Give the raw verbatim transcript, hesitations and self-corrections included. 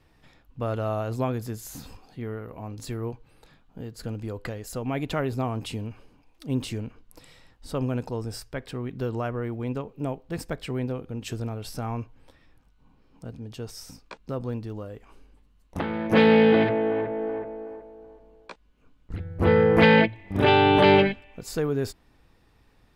but uh, as long as it's here on zero, it's gonna be okay. So my guitar is not on tune, in tune. So I'm gonna close the inspector, the library window. No, the inspector window. I'm gonna choose another sound. Let me just double in delay. Let's say with this.